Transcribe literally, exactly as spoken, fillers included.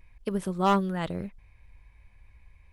It was a long letter.